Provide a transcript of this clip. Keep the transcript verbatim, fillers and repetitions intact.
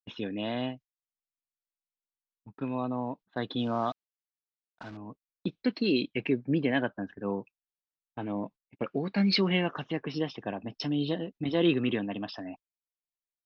ですよね。僕もあの、最近は、あの、一時野球見てなかったんですけど、あの、やっぱり大谷翔平が活躍しだしてからめっちゃメジャーメジャーリーグ見るようになりましたね。